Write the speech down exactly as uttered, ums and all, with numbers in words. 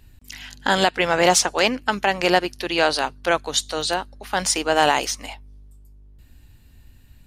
En la primavera següent emprengué la victoriosa, però costosa, ofensiva de l'Aisne.